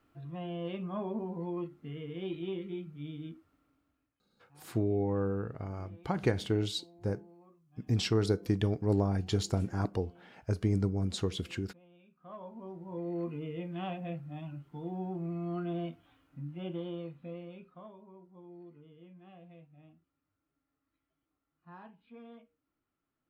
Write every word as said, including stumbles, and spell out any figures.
For uh, podcasters, that ensures that they don't rely just on Apple as being the one source of truth.